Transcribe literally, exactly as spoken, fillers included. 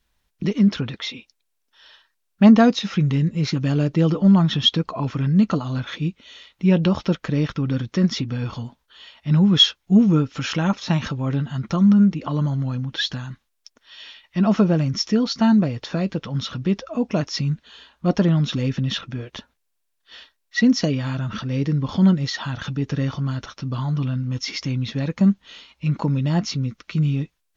De introductie. Mijn Duitse vriendin Isabelle deelde onlangs een stuk over een nikkelallergie die haar dochter kreeg door de retentiebeugel en hoe we, hoe we verslaafd zijn geworden aan tanden die allemaal mooi moeten staan. En of we wel eens stilstaan bij het feit dat ons gebit ook laat zien wat er in ons leven is gebeurd. Sinds zij jaren geleden begonnen is haar gebit regelmatig te behandelen met systemisch werken in combinatie met kine-